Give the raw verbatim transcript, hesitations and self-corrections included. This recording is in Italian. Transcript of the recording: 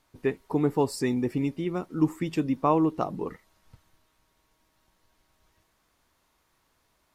come fosse in definitiva l'ufficio di Paolo Tabor.